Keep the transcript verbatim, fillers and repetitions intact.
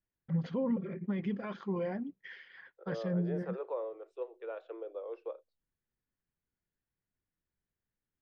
الموتور ما يجيب اخره يعني. اه عايزين عشان يسلكوا على نفسهم كده عشان ما يضيعوش وقت.